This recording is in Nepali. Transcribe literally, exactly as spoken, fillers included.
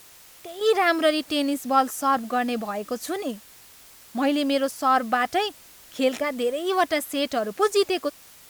कत्ति राम्ररी टेनिस बल सर्भ गर्ने भएको छु नि। मैले मेरो सर्भबाटै खेलका धेरैवटा सेटहरू पो जितेको।